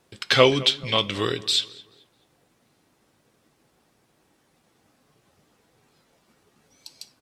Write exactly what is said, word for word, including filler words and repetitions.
Code, not words.